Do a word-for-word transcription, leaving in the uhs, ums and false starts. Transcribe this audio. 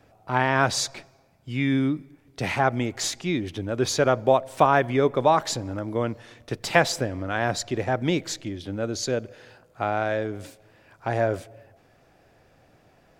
I ask you to have me excused. Another said, I bought five yoke of oxen and I'm going to test them, and I ask you to have me excused. Another said, I've, I have